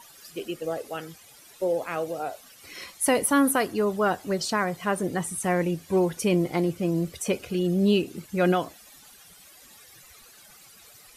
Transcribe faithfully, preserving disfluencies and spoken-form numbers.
absolutely the right one for our work. So it sounds like your work with Shareth hasn't necessarily brought in anything particularly new. You're not